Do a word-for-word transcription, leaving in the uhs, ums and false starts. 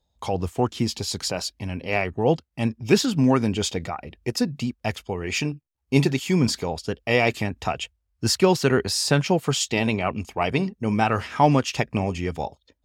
called The Four Keys to Success in an A I World. And this is more than just a guide. It's a deep exploration into the human skills that A I can't touch, the skills that are essential for standing out and thriving, no matter how much technology evolved.